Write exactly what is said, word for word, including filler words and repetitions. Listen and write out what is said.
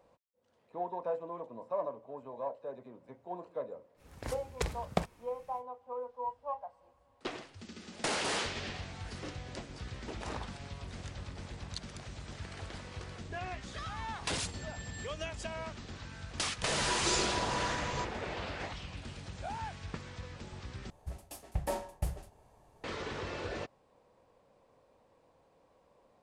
共同対処能力のさらなる向上が期待できる絶好の機会である。米軍と自衛隊の協力を強化し、You're there, sir!